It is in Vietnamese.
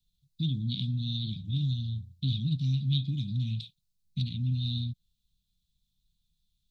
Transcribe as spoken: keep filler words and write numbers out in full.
Ví dụ như em ờ, giỏi ờ, đi hỏi người ta, em hay chủ động nè, hay là em ờ,